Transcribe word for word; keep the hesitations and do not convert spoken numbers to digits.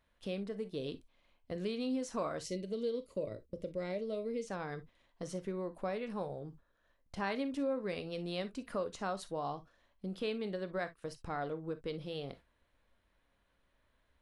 came to the gate, and leading his horse into the little court with the bridle over his arm as if he were quite at home, tied him to a ring in the empty coach-house wall, and came into the breakfast parlour whip in hand.